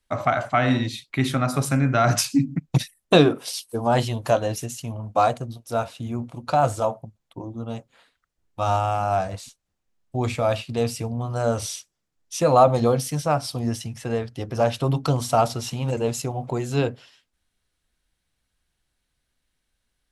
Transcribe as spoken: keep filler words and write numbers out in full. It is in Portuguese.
fa- faz questionar sua sanidade. Eu, eu imagino, cara, deve ser assim, um baita de um desafio pro casal como um todo, né? Mas, poxa, eu acho que deve ser uma das, sei lá, melhores sensações, assim, que você deve ter. Apesar de todo o cansaço, assim, né? Deve ser uma coisa